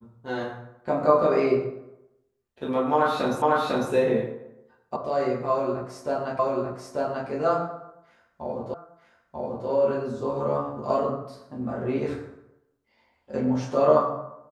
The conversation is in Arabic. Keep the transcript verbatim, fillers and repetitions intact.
ها. كم كوكب ايه؟ في المجموعة الشمسية الشمسية. اه طيب هقول لك استنى هقول لك استنى كده. عطارد عطارد الزهرة الأرض المريخ المشتري